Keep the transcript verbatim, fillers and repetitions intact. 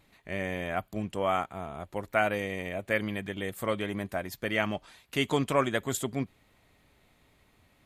eh, appunto a, a portare a termine delle frodi alimentari. Speriamo che i controlli da questo punto